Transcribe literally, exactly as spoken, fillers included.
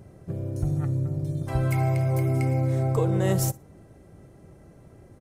Con este